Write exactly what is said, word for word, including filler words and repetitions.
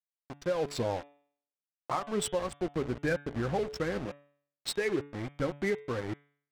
tell Saul, I'm responsible for the death of your whole family. Stay with me, don't be afraid.